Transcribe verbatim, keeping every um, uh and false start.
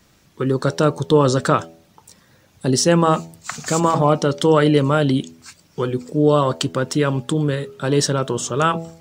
waliokataa kutoa zaka. Alisema kama hawatatoa ile mali walikuwa wakipatia Mtume alayhi salatu wasalam